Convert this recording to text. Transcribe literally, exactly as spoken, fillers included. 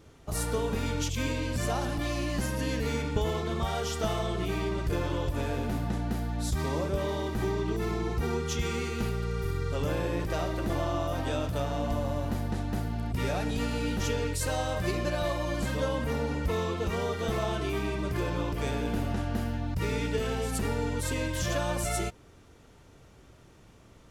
Lastovičky zahnízdili pod maštalným krovem, skoro budú učiť letať mláďatá. Janíček sa vybral z domu odhodlaným krokem, ide skúsiť šťastie.